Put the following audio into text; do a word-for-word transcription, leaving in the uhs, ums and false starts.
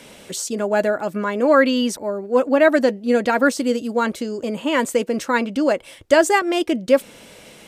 you know, whether of minorities or wh- whatever the, you know, diversity that you want to enhance, they've been trying to do it. Does that make a difference